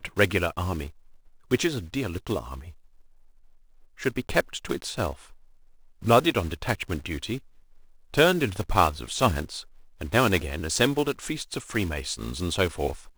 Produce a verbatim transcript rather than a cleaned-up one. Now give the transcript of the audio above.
regular army, which is a dear little army, should be kept to itself, blooded on detachment duty, turned into the paths of science, and now and again assembled at feasts of Freemasons and so forth.